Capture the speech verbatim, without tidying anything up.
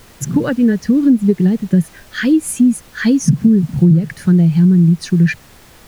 Als Koordinatorin, sie begleitet das High Seas High School Projekt von der Hermann-Lietz-Schule